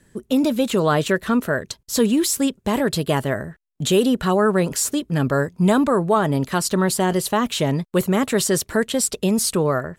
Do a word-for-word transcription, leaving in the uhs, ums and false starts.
Individualize your comfort so you sleep better together. J D Power ranks Sleep Number number one in customer satisfaction with mattresses purchased in-store.